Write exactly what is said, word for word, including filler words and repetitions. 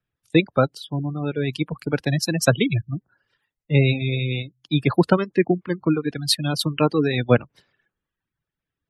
ThinkPad son uno de los equipos que pertenecen a esas líneas, ¿no? Eh, y que justamente cumplen con lo que te mencionaba hace un rato de, bueno,